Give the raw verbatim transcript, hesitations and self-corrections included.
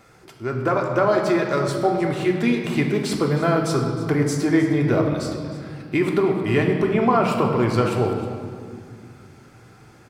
Давайте вспомним хиты. Хиты вспоминаются тридцатилетней давности. И вдруг, я не понимаю, что произошло.